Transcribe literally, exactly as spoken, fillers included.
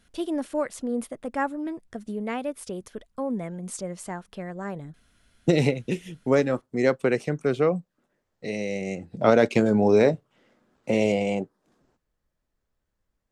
Taking the forts means that the government of the United States would own them instead of South Carolina. Bueno, mira, por ejemplo, yo, eh, ahora que me mudé, eh,